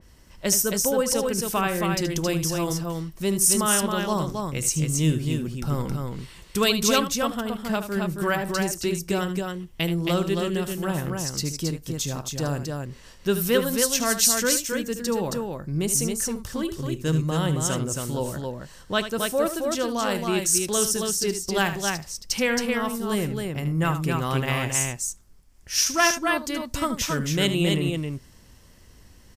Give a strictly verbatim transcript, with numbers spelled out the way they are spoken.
As the as boys, the boys opened fire, fire into Dwayne's, Dwayne's home, home, Vince, Vince smiled, smiled along as he as knew he would pwn. pwn. Dwayne, Dwayne jumped, jumped behind cover and grabbed his big gun, gun and loaded, and loaded enough rounds, rounds to get, to get the job, the job done. done. The, the villains, villains charged straight, straight through the door, door missing, missing completely the mines on the floor. floor. Like the like fourth of July, July, the explosives did blast, blast tearing, tearing off limb and, and knocking, knocking on ass. ass. Shrapnel did puncture many an